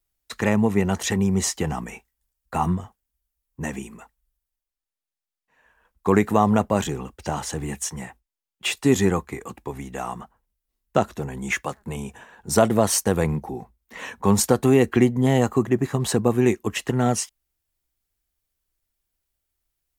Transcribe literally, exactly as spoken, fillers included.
s krémově natřenými stěnami. Kam? Nevím. Kolik vám napařil, ptá se věcně. Čtyři roky, odpovídám. Tak to není špatný, za dva jste venku. Konstatuje klidně, jako kdybychom se bavili o čtrnáct